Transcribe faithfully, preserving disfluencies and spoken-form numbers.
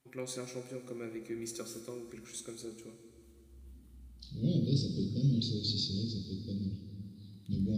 Donc lancer un champion comme avec Mister Satan ou quelque chose comme ça, tu vois. Ouais, en vrai, ça peut être pas mal ça aussi, c'est vrai que ça peut être pas mal. Mais bon.